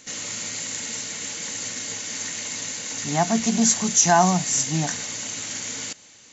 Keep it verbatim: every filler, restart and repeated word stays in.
Я по тебе скучала, Сбер.